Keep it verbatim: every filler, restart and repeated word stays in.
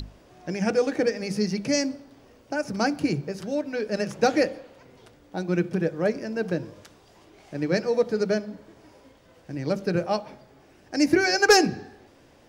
And he had a look at it and he says, "You ken, that's manky. It's worn out and it's dug it. I'm going to put it right in the bin." And he went over to the bin and he lifted it up and he threw it in the bin.